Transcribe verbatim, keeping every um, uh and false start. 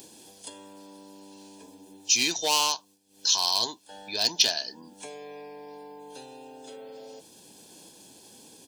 菊花，唐·元稹。